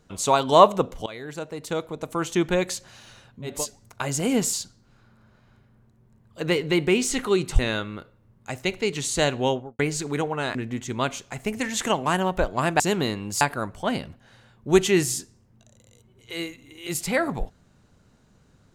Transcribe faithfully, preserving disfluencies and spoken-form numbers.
So I love the players that they took with the first two picks. It's Isaiah's. They they basically told him, I think they just said, well, we're basically, we don't want to do too much. I think they're just going to line him up at linebacker Simmons backer and play him, which is is terrible.